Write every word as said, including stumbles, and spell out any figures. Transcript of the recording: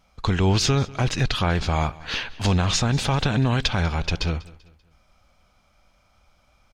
Kolosse, als er drei war, wonach sein Vater erneut heiratete.